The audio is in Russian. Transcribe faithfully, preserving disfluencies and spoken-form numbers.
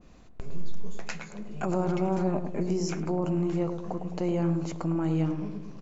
варвара визборн якутяночка моя